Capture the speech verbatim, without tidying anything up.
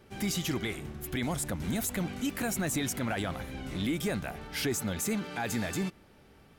Тысячи рублей в Приморском, Невском и Красносельском районах. Легенда шесть ноль семь один один.